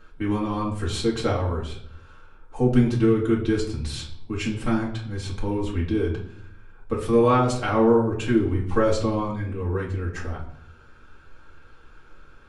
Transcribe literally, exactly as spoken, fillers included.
We went on for six hours, hoping to do a good distance, which in fact, I suppose we did. But for the last hour or two, we pressed on into a regular trap.